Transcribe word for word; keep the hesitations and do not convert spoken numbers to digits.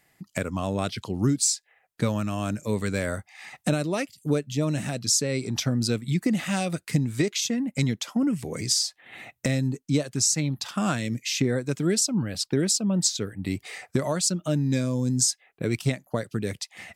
etymological roots going on over there. And I liked what Jonah had to say in terms of you can have conviction in your tone of voice and yet at the same time share that there is some risk, there is some uncertainty, there are some unknowns that we can't quite predict.